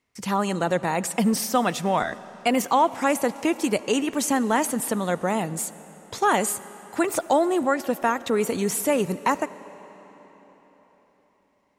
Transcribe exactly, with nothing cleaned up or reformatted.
Italian leather bags, and so much more. And is all priced at fifty to eighty percent less than similar brands. Plus, Quince only works with factories that use safe and ethical...